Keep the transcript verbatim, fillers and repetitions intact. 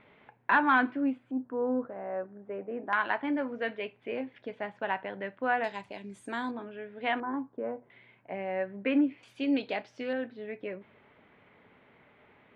avant tout ici pour euh, vous aider dans l'atteinte de vos objectifs, que ce soit la perte de poids, le raffermissement. Donc, je veux vraiment que euh, vous bénéficiez de mes capsules, puis je veux que vous